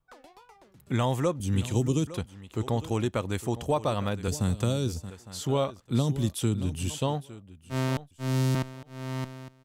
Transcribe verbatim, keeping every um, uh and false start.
L'enveloppe du micro brut peut contrôler par défaut trois paramètres de synthèse, soit l'amplitude du son,